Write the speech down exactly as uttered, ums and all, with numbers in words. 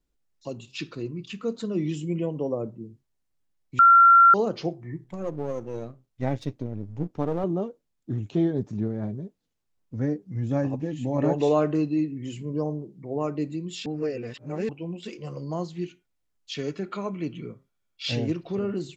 Hadi çıkayım iki katına yüz milyon dolar diyeyim. yüz dolar çok büyük para bu arada ya. Gerçekten öyle. Bu paralarla ülke yönetiliyor yani. Ve müzayede bu milyon araç... dolar dediği, yüz milyon dolar dediğimiz şey bu ele. Kurduğumuzda inanılmaz bir şeye tekabül ediyor. Şehir evet, kurarız.